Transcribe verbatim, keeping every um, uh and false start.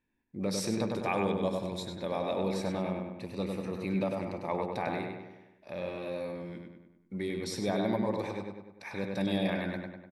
بس انت بتتعود بقى خلاص، انت بعد اول سنة بتفضل في الروتين ده فانت اتعودت عليه. آم، بي- بس بيعلمك برضه حاجات حاجات تانية يعني،